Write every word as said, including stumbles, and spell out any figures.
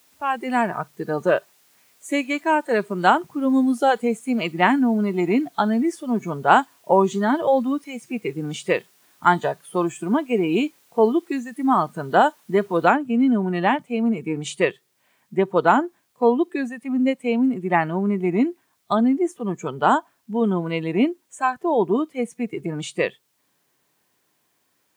ifadeler aktarıldı. S G K tarafından kurumumuza teslim edilen numunelerin analiz sonucunda orijinal olduğu tespit edilmiştir. Ancak soruşturma gereği kolluk gözetimi altında depodan yeni numuneler temin edilmiştir. Depodan kolluk gözetiminde temin edilen numunelerin analiz sonucunda bu numunelerin sahte olduğu tespit edilmiştir.